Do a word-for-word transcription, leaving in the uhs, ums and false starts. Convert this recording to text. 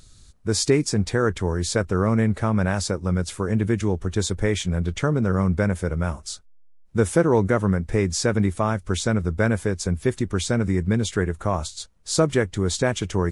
The states and territories set their own income and asset limits for individual participation and determine their own benefit amounts. The federal government paid seventy-five percent of the benefits and fifty percent of the administrative costs, subject to a statutory